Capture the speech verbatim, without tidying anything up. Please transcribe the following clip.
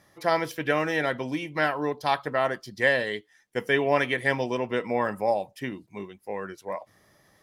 Thomas Fidone, and I believe Matt Rhule talked about it today, that they want to get him a little bit more involved too, moving forward as well.